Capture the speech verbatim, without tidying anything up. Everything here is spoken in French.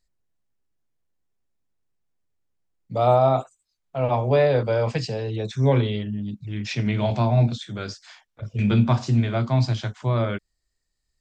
Bah, alors ouais, bah, en fait, il y a, il y a toujours les, les- les- chez mes grands-parents, parce que bah, c'est une bonne partie de mes vacances à chaque fois.